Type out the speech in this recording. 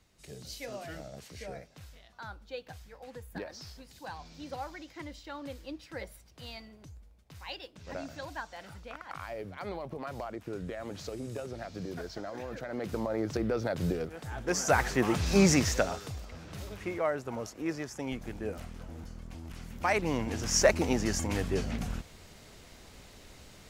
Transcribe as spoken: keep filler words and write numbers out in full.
Sure, uh, for sure. sure. Yeah. Um, Jacob, your oldest son, yes. who's twelve, he's already kind of shown an interest in fighting. How do you feel about that as a dad? I, I'm the one who put my body through the damage so he doesn't have to do this. And I'm the one trying to make the money so he doesn't have to do it. This is actually the easy stuff. P R is the most easiest thing you can do. Fighting is the second easiest thing to do.